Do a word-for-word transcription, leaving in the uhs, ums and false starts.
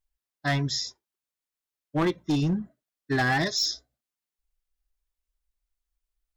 times fourteen plus